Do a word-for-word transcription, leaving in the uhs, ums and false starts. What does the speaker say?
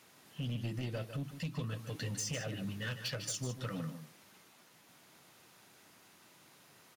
Li vedeva tutti come potenziali minacce al suo trono.